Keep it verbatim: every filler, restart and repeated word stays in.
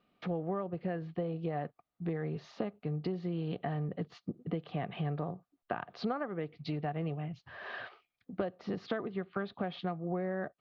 to a whirl because they get very sick and dizzy, and it's they can't handle that. So not everybody can do that anyways. But to start with your first question of where